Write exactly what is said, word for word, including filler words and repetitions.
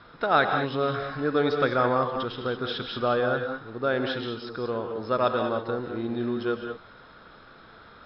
Tak, może nie do Instagrama, chociaż tutaj też się przydaje. Wydaje mi się, że skoro zarabiam na tym i inni ludzie